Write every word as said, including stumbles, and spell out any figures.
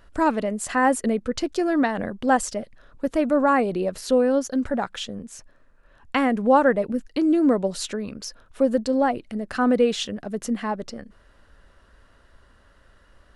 Providence has in a particular manner blessed it with a variety of soils and productions, and watered it with innumerable streams for the delight and accommodation of its inhabitants.